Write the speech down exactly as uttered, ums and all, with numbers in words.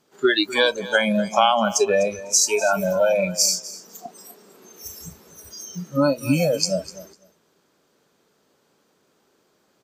Pretty cool. We had to bring the pollen today to see it on their legs. Right here is that.